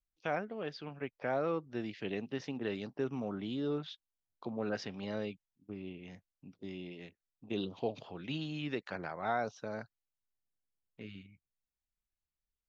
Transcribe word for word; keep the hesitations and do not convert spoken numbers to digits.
Caldo es un recado de diferentes ingredientes molidos, como la semilla de, de, de- del jonjolí, de calabaza. eh,